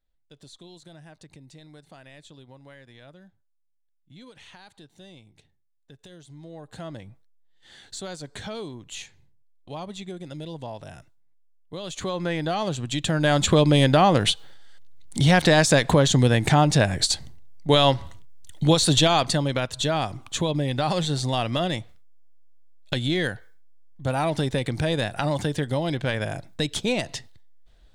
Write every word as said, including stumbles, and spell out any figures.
that the school's going to have to contend with financially one way or the other, you would have to think that there's more coming. So as a coach, why would you go get in the middle of all that? Well, it's twelve million dollars. Would you turn down twelve million dollars? You have to ask that question within context. Well, what's the job? Tell me about the job. twelve million dollars is a lot of money a year, but I don't think they can pay that. I don't think they're going to pay that. They can't.